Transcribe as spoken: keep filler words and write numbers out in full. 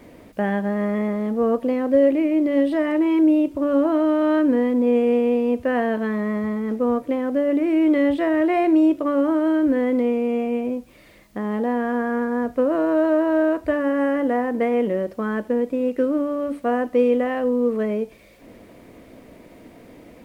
Par un beau clair de lune, j'allais m'y promener. Par un beau clair de lune, j'allais m'y promener. À la porte, à la belle, trois petits coups frappés la ouvraient.